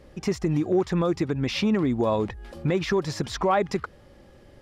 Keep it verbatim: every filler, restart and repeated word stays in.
latest in the automotive and machinery world, make sure to subscribe to